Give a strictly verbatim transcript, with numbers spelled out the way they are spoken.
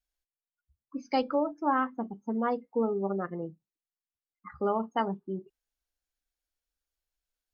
Gwisgai got las a botymau glywrn arni, a chlôt a lygid.